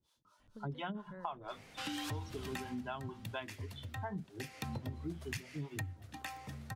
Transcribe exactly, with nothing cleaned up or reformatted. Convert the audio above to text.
A young Arab, also written down with baggage, handed and greeted the Englishman.